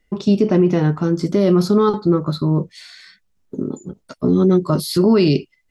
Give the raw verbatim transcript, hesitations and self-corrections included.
聞いてたみたいな感じで、まあ、その後なんかそう、なんだったかな、なんかすごい、